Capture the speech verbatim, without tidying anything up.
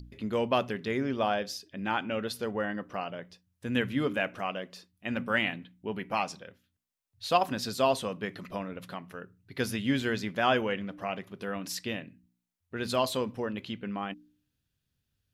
they can go about their daily lives and not notice they're wearing a product, then their view of that product and the brand will be positive. Softness is also a big component of comfort because the user is evaluating the product with their own skin, but it's also important to keep in mind